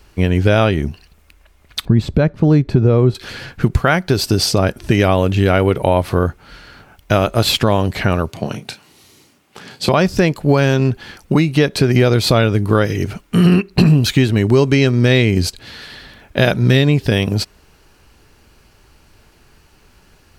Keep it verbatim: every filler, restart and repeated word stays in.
any value. Respectfully to those who practice this theology, I would offer uh, a strong counterpoint. So I think when we get to the other side of the grave, excuse me, we'll be amazed at many things